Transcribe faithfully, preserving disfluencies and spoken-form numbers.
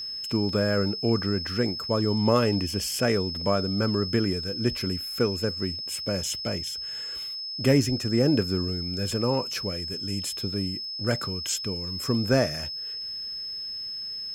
stool there and order a drink while your mind is assailed by the memorabilia that literally fills every spare space. Gazing to the end of the room, there's an archway that leads to the record store, and from there